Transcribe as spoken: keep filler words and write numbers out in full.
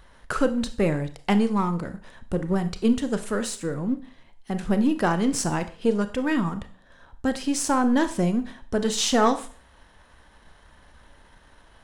couldn't bear it any longer, but went into the first room, and when he got inside, he looked around, but he saw nothing but a shelf